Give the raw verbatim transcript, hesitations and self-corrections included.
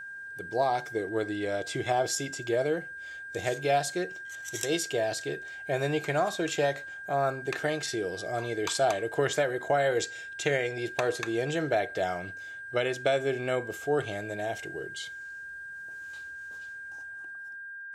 the block that where the uh, two halves seat together, the head gasket, the base gasket, and then you can also check on the crank seals on either side. Of course, that requires tearing these parts of the engine back down, but it's better to know beforehand than afterwards.